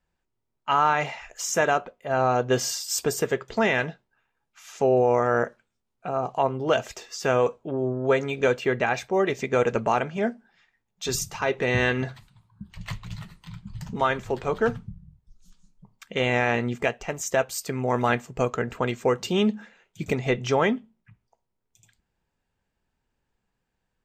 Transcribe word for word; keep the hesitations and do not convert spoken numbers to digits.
I set up uh, this specific plan for uh, on Lyft. So when you go to your dashboard, if you go to the bottom here, just type in Mindful Poker, and you've got ten steps to more mindful poker in twenty fourteen. You can hit join.